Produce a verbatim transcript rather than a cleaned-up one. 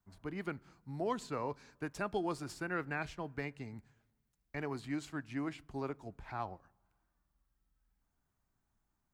But even more so, the temple was the center of national banking, and it was used for Jewish political power.